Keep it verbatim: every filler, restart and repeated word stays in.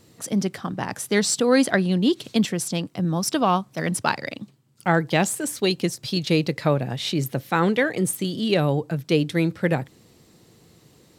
into comebacks. Their stories are unique, interesting, and most of all, they're inspiring. Our guest this week is P J Dakota. She's the founder and C E O of Daydream Productions.